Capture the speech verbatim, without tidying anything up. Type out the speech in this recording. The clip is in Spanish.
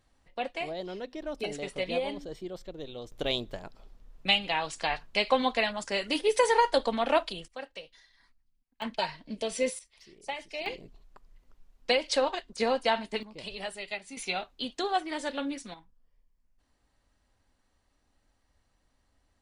Fuerte, Bueno, no quiero tan quieres que esté lejos, ya vamos a bien. decir Oscar de los treinta. Venga, Oscar, ¿qué cómo queremos que... Dijiste hace rato, como Rocky, fuerte. Anta. Entonces, Sí, ¿sabes sí, qué? sí. De hecho, yo ya me tengo que ¿Qué? ir a hacer ejercicio y tú vas a ir a hacer lo mismo.